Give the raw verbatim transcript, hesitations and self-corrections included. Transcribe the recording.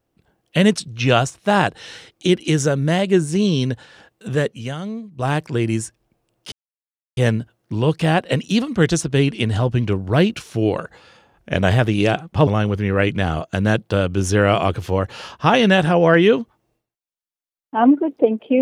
And it's just that. It is a magazine that young Black ladies can look at and even participate in helping to write for. And I have the uh, public line with me right now, Annette uh, Becerra Okafor. Hi, Annette. How are you? I'm good, thank you.